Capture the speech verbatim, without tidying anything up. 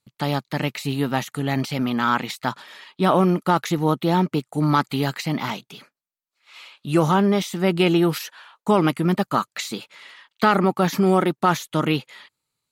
opettajattareksi Jyväskylän seminaarista ja on kaksivuotiaan pikku Matiaksen äiti. Johannes Vegelius, kolmekymmentäkaksi, tarmokas nuori pastori,